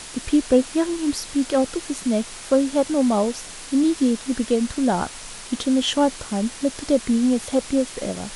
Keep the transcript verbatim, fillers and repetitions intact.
The people, hearing him speak out of his neck, for he had no mouth, immediately began to laugh, which in a short time led to their being as happy as ever.